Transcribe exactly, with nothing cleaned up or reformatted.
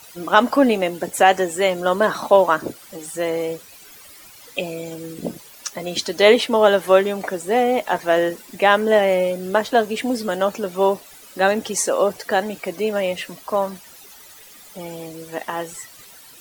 רמקולים הם בצד הזה, הם לא מאחורה, אז אני אשתדל לשמור על הווליום כזה, אבל גם ממש להרגיש מוזמנות לבוא, גם עם כיסאות כאן מקדימה יש מקום, ואז